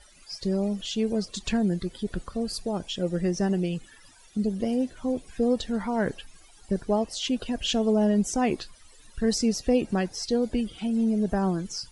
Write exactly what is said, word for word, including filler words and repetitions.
Still she was determined to keep a close watch over his enemy, and a vague hope filled her heart that whilst she kept Chauvelin in sight, Percy's fate might still be hanging in the balance.